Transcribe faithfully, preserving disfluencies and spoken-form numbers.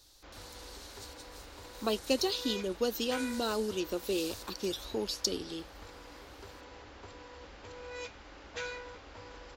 Mae gyda hi newyddion mawr iddo fe ac i'r holl deulu.